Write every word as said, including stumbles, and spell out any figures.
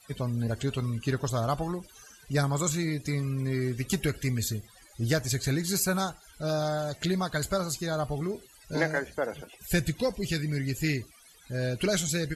ή τον Ηρακλείου, τον κύριο Κώστα Αράπογλου, για να μας δώσει την δική του εκτίμηση για τις εξελίξεις σε ένα ε, κλίμα. Καλησπέρα σας, κύριε Αράπογλου. Ναι, καλησπέρα σας. Ε, θετικό που είχε δημιουργηθεί, ε, τουλάχιστον σε